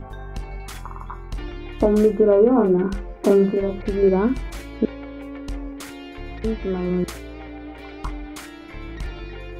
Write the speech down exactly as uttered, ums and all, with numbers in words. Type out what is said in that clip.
Omizira yona omizira kibira